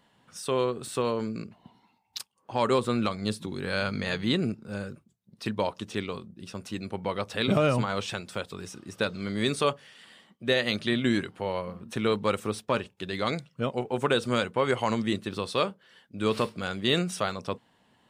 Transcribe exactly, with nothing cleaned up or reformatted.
så, så har du også en lang historie med Wien, eh, tilbake til ikke sant, tiden på Bagatell, ja, ja. Som er jo kjent for et av de stedene med Wien, så det jeg egentlig lurer på, til å, bare for å sparke det i gang, ja. og, og for dere som hører på, vi har noen vintips også, du har tatt med en vin, Svein har tatt